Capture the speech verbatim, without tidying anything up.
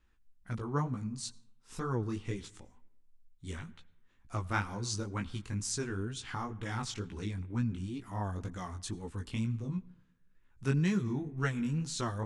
and the Romans thoroughly hateful. Yet avows that when he considers how dastardly and windy are the gods who overcame them, the new reigning sorrow